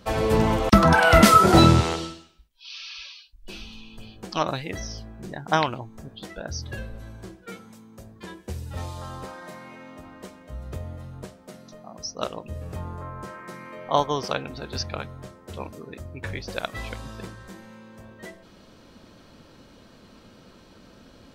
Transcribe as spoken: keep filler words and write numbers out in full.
Oh, he's... yeah, I don't know which is best. Oh, so that'll... all those items I just got don't really increase damage or anything.